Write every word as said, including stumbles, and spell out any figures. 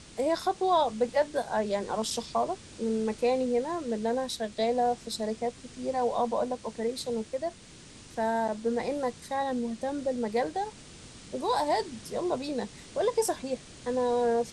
هي خطوة بجد آه، يعني أرشحها لك من مكاني هنا، من اللي أنا شغالة في شركات كتيرة وأه بقول لك أوبريشن وكده. فبما إنك فعلا مهتم بالمجال ده، جو أهيد، يلا بينا. بقول لك إيه صحيح، أنا